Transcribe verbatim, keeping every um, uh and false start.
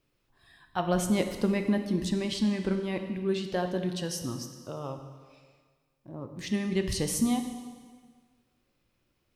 A vlastně v tom, jak nad tím přemýšlím, je pro mě důležitá ta dočasnost. Uh, uh, už nevím, kde přesně.